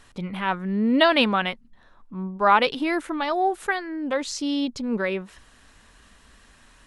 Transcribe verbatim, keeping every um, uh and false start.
Didn't have no name on it. Brought it here from my old friend Darcy Tingrave.